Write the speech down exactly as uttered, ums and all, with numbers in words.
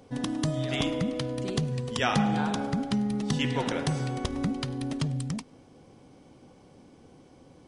Ti. Ti. Ja. Ja. Hippokrates.